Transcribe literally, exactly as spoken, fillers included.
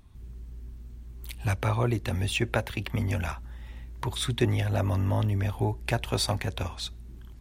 La parole est à Monsieur Patrick Mignola, pour soutenir l'amendement numéro quatre cent quatorze.